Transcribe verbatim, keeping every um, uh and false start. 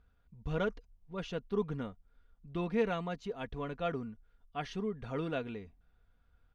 भरत व शत्रुघ्न दोघे रामाची आठवण काढून अश्रू ढाळू लागले.